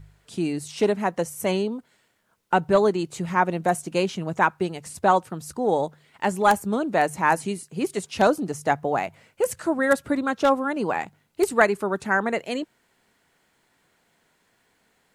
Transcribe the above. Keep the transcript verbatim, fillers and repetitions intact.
accused should have had the same ability to have an investigation without being expelled from school as Les Moonves has. He's he's just chosen to step away. His career is pretty much over anyway. He's ready for retirement at any